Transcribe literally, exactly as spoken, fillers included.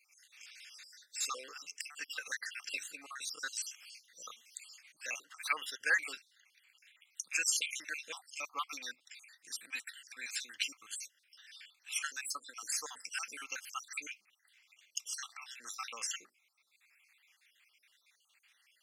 So in that context, the Lord says um, that when it comes to David, just thinking about loving it is going to be completely through Jesus. Certainly something that's wrong out there that's not good. It's not going to go through.